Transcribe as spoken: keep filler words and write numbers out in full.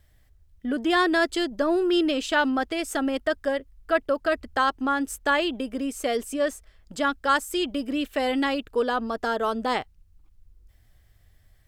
लुधियाना च द'ऊं म्हीनें शा मते समें तक्कर घट्टोघट्ट तापमान सताई डिग्री सेल्सियस जां कासी डिग्री फारेनहाइट कोला मता रौंह्‌दा ऐ।